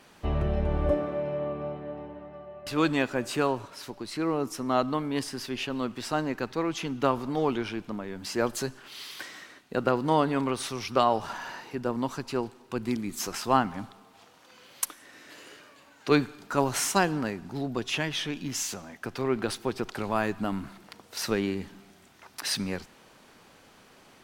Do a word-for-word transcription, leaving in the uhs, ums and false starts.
Сегодня я хотел сфокусироваться на одном месте Священного Писания, которое очень давно лежит на моем сердце. Я давно о нем рассуждал и давно хотел поделиться с вами той колоссальной, глубочайшей истиной, которую Господь открывает нам в своей смерти.